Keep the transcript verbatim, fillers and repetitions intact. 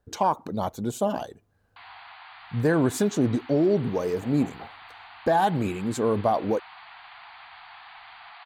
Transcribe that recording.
talk but not to decide. They're essentially the old way of meeting. Bad meetings are about what